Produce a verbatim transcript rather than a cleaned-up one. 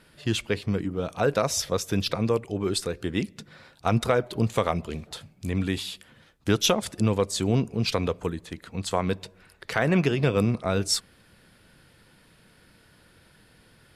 Hier sprechen wir über all das, was den Standort Oberösterreich bewegt, antreibt und voranbringt, nämlich Wirtschaft, Innovation und Standortpolitik. Und zwar mit keinem geringeren als